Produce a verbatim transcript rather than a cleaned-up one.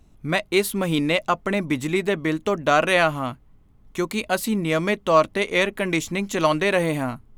ਮੈਂ ਇਸ ਮਹੀਨੇ ਆਪਣੇ ਬਿਜਲੀ ਦੇ ਬਿੱਲ ਤੋਂ ਡਰ ਰਿਹਾ ਹਾਂ ਕਿਉਂਕਿ ਅਸੀਂ ਨਿਯਮਿਤ ਤੌਰ 'ਤੇ ਏਅਰ ਕੰਡੀਸ਼ਨਿੰਗ ਚਲਾਉਂਦੇ ਰਹੇ ਹਾਂ।